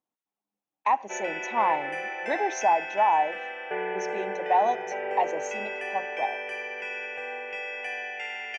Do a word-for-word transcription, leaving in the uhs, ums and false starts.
At the same time, Riverside Drive was being developed as a scenic parkway.